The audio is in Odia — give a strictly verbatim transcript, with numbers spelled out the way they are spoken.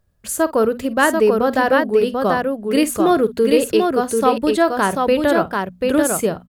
ସ୍ପର୍ଶ କରୁଥିବା ଦେବଦାରୁ ଗୁଡ଼ିକ ଗ୍ରୀଷ୍ମ ଋତୁରେ ଏକ ସବୁଜ କାର୍ପେଟର ଦୃଶ୍ୟ।